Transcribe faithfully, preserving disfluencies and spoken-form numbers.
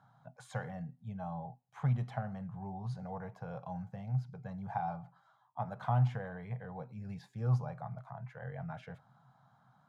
certain, you know, predetermined rules in order to own things. But then you have, on the contrary, or what at least feels like on the contrary, I'm not sure if